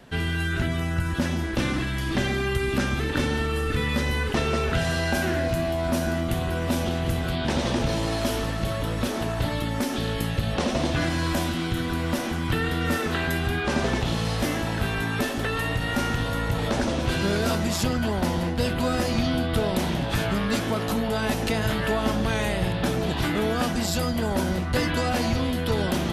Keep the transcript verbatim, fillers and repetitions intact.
Ho bisogno del tuo aiuto, di qualcuno accanto a me. Ho bisogno del tuo aiuto.